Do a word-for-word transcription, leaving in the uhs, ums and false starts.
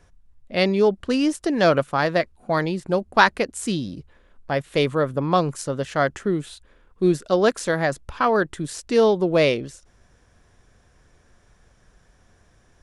And you'll please to notify that Corny's no quack at sea, by favor of the monks of the Chartreuse, whose elixir has power to still the waves.